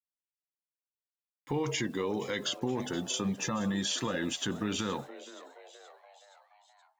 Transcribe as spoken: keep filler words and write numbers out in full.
Portugal exported some Chinese slaves to Brazil.